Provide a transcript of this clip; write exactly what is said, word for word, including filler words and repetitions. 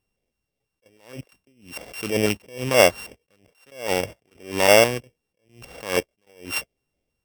A nice beast suddenly came up and fell with a loud and sharp noise.